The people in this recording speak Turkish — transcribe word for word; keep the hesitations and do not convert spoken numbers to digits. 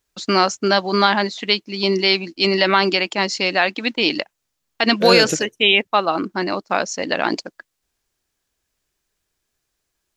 aslında bunlar hani sürekli yenileyebil yenilemen gereken şeyler gibi değil. Hani boyası Evet. şeyi falan hani o tarz şeyler ancak.